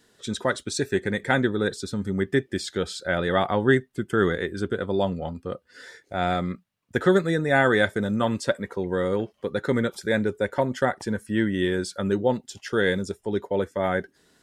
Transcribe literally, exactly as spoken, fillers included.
It's quite specific, and it kind of relates to something we did discuss earlier. I'll, I'll read through it. It is a bit of a long one, but um, they're currently in the R A F in a non-technical role, but they're coming up to the end of their contract in a few years, and they want to train as a fully qualified